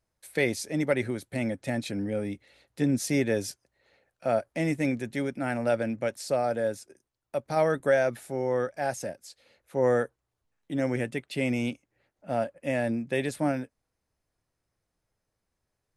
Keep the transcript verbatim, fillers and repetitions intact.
face, anybody who was paying attention really didn't see it as uh, anything to do with nine eleven, but saw it as a power grab for assets. For, you know, we had Dick Cheney, uh, and they just wanted